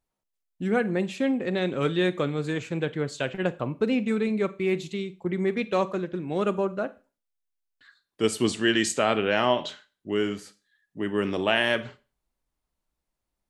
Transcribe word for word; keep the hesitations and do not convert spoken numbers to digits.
You had mentioned in an earlier conversation that you had started a company during your PhD. Could you maybe talk a little more about that? This was really started out with, we were in the lab